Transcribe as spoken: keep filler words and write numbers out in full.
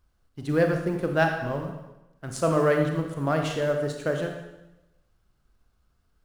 Did you ever think of that, Mum, and some arrangement for my share of this treasure?